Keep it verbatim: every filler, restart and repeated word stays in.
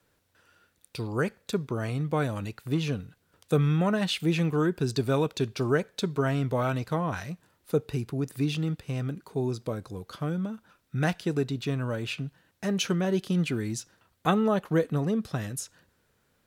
Direct-to-brain bionic vision. The Monash Vision Group has developed a direct-to-brain bionic eye for people with vision impairment caused by glaucoma, macular degeneration, and traumatic injuries. Unlike retinal implants,